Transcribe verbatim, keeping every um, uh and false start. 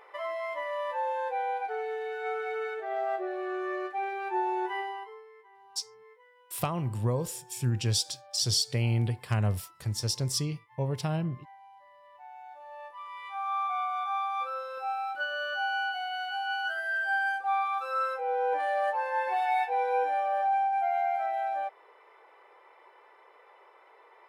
Found growth through just sustained kind of consistency over time.